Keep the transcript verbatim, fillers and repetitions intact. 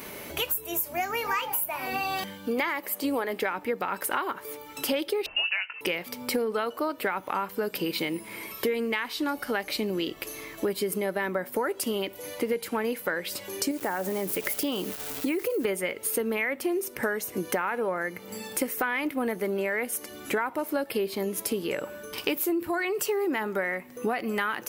Gitsties really likes them. Next, you want to drop your box off. Take your gift to a local drop-off location during National Collection Week, which is November fourteenth to the twenty-first, two thousand sixteen. You can visit Samaritan's Purse dot org to find one of the nearest drop-off locations to you. It's important to remember what not